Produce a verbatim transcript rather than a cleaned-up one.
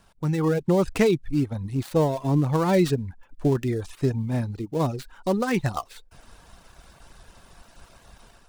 When they were at North Cape, even, he saw on the horizon, poor dear thin man that he was, a lighthouse.